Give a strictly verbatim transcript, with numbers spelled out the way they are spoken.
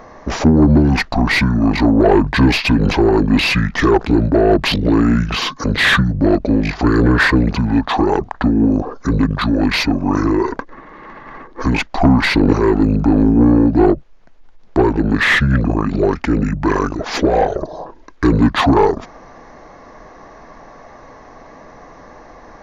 The foremost pursuers arrived just in time to see Captain Bob's legs and shoe buckles vanishing through the trapdoor in the joist overhead, his person having been rolled up by the machinery like any bag of flour, and the trap